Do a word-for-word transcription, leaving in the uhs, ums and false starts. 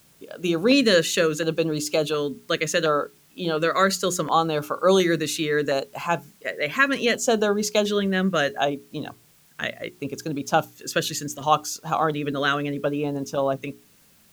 the arena shows that have been rescheduled, like I said, are, you know, there are still some on there for earlier this year that have, they haven't yet said they're rescheduling them, but I, you know, I, I think it's going to be tough, especially since the Hawks aren't even allowing anybody in until I think